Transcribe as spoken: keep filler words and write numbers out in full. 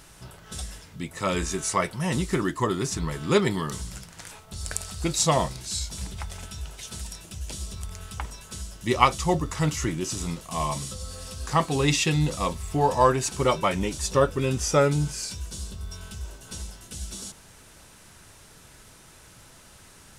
because it's like, man, you could have recorded this in my living room. Good songs. The October Country. This is a um, compilation of four artists put out by Nate Starkman and Sons.